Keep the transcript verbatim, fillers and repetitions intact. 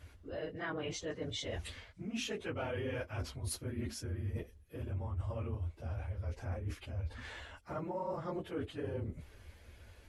نمایش داده میشه. میشه که برای اتمسفر یک سری المان ها رو در حقیقت تعریف کرد، اما همونطور که